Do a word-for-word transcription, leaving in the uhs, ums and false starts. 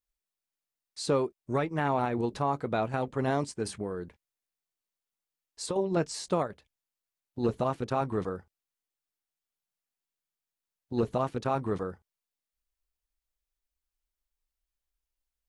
So, right now I will talk about how to pronounce this word. So let's start. Lithophotographer. Lithophotographer.